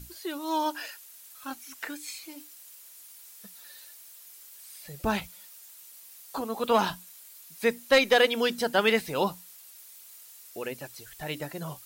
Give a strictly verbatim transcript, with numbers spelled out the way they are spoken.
しよう。恥ずかしい。先輩、このことは絶対誰にも言っちゃダメですよ。俺たち二人だけの